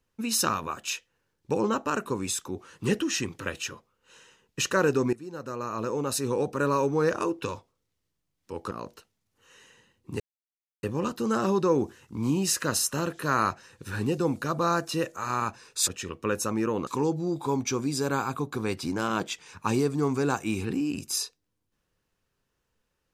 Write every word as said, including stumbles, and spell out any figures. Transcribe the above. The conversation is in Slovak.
Vysávač. Bol na parkovisku. Netuším prečo. Škaredo mi vynadala, ale ona si ho oprela o moje auto. Pokralt. Nebola to náhodou nízka starká v hnedom kabáte a sočil plecami Ron klobúkom, čo vyzerá ako kvetináč a je v ňom veľa ihlíc?